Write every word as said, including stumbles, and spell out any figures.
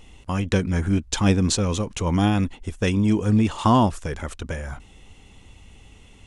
I don't know who'd tie themselves up to a man if they knew only half they'd have to bear.